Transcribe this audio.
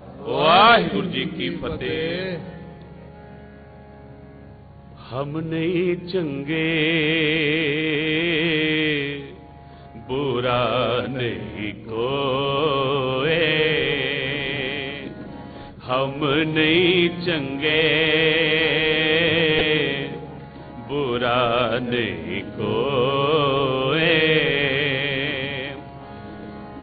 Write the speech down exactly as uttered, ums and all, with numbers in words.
वाहिगुरु जी की फतेह। हम नहीं चंगे बुरा नहीं कोई, हम नहीं चंगे बुरा नहीं कोई।